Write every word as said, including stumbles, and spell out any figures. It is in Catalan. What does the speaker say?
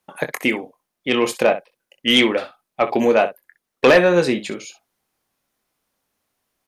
actiu, il·lustrat, lliure, acomodat, ple de desitjos.